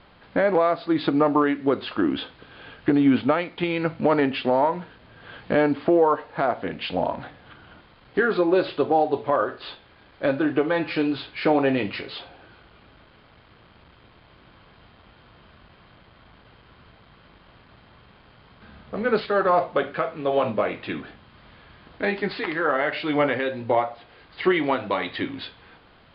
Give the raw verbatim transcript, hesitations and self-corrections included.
And lastly, some number eight wood screws. Going to use nineteen one inch long and four half inch long. Here's a list of all the parts and their dimensions shown in inches. I'm going to start off by cutting the one by two. Now you can see here I actually went ahead and bought three one by twos.